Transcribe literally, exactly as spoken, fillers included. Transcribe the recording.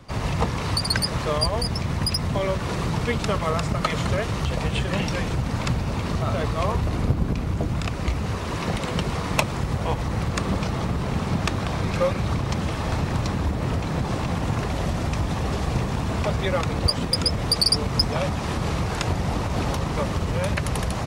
To Polo, wyjdź na balans tam jeszcze. Czekaj, czekaj. Tego. O. Tylko podbieramy troszkę, żeby to było widać. Dobrze.